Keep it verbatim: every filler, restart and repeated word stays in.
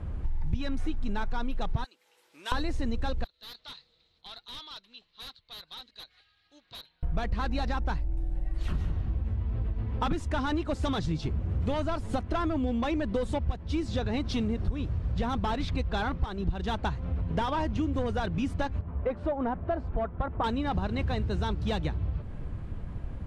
BMC की नाकामी का पानी नाले से निकलकर तैरता है और आम आदमी हाथ पैर बांधकर ऊपर बैठा दिया जाता है। अब इस कहानी को समझ लीजिए। दो हज़ार सत्रह में मुंबई में दो सौ पच्चीस जगहें चिन्हित हुई जहां बारिश के कारण पानी भर जाता है। दावा है जून दो हज़ार बीस तक एक सौ उनहत्तर स्पॉट पर पानी न भरने का इंतजाम किया गया।